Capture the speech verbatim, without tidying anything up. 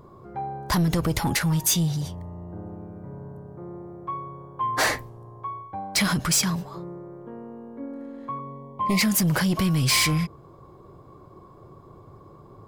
它们都被统称为记忆。这很不像我。人生怎么可以被美食